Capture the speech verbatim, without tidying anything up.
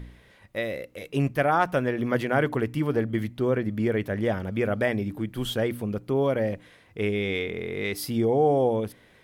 è, è entrata nell'immaginario collettivo del bevitore di birra italiana, Birra Beni, di cui tu sei fondatore e C E O.